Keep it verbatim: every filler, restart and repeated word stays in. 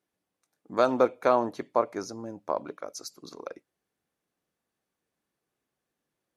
Wennberg County Park is the main public access to the lake.